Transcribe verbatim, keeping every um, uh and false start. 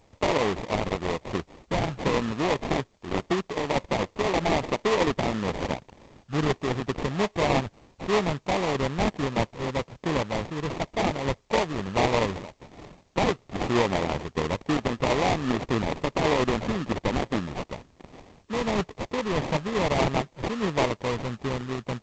talousarvioksi. Sähkön vuoksi liput ovat kaikkialla maassa puolitannessa. Budjettiesityksen mukaan Suomen talouden näkymät eivät tulevaisuudessakaan ole kovin valoisat. Kaikki suomalaiset eivät kuitenkaan lannistu näistä talouden synkistä näkymistä. Meillä on studiossa vieraana Sinivalkoisen työn liiton